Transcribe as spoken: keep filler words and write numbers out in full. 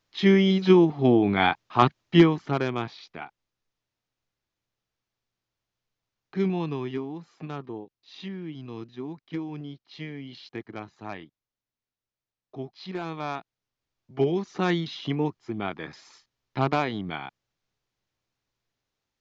注意情報が発表されました。雲の様子など周囲の状況に注意してください。こちらは防災下妻です。ただいま。